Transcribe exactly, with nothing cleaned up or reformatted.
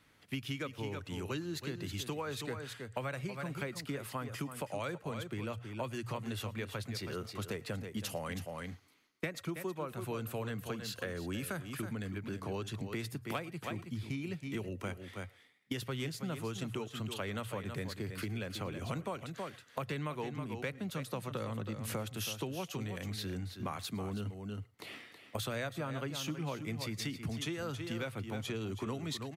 Vi kigger Vi på kigger det juridiske, det historiske, det historiske, og hvad der helt hvad der konkret helt sker fra en klub for øje på en spiller, og vedkommende så bliver præsenteret på stadion i trøjen. Dansk klubfodbold har fået en fornem pris af UEFA. Klubben er nemlig blevet kåret til den bedste breddeklub i hele Europa. Jesper Jensen har fået sin dåb som træner for det danske kvindelandshold i håndbold, og Denmark Open i badminton står for døren, og det er den første store turnering siden marts måned. Og så er Bjarne Riis cykelhold N T T punkteret. De er i hvert fald punkteret økonomisk.